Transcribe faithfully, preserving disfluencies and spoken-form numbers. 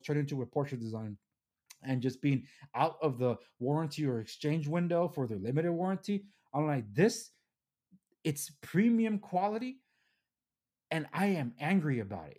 turned into a portrait design and just being out of the warranty or exchange window for their limited warranty. I'm like, this, it's premium quality, and I am angry about it.